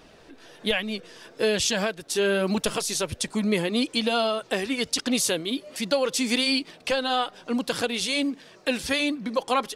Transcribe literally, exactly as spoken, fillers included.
يعني شهادة متخصصة في التكوين المهني إلى أهلية تقني سامي. في دورة فيفري كان المتخرجين ألفين بقرابة